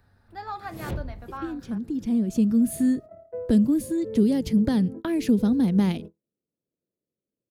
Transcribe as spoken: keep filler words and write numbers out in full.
变成地产有限公司，本公司主要承办二手房买卖。